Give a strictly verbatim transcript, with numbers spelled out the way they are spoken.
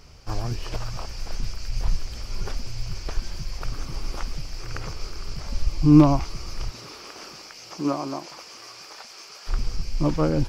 Ay. No. No, no. No puede.